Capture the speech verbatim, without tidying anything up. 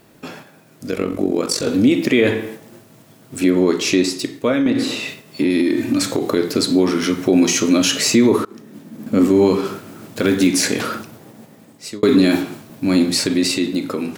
дорогого отца Дмитрия, в его честь и память, и насколько это с Божьей же помощью в наших силах, в его традициях. Сегодня моим собеседником